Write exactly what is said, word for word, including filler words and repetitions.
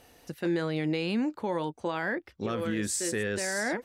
It's a familiar name, Coral Clark. Love you, sister. sis.